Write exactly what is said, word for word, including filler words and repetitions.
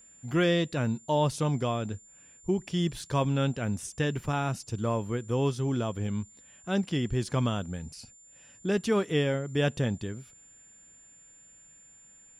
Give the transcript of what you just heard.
Great and awesome God, who keeps covenant and steadfast love with those who love him and keep his commandments, let your ear be attentive